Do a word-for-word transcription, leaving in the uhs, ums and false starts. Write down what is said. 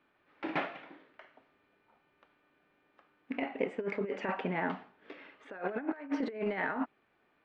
Yeah, it's a little bit tacky now. So what I'm going to do now